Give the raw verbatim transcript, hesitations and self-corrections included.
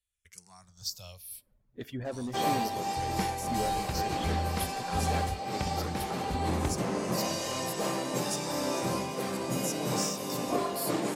like a lot of the stuff. If you have an issue with it, you have an issue to contact